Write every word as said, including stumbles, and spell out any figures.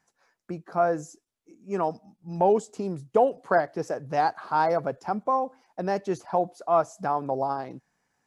because, you know, most teams don't practice at that high of a tempo, and that just helps us down the line.